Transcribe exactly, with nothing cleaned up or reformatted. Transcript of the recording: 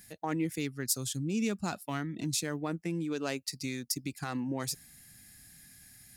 on your favorite social media platform and share one thing you would like to do to become more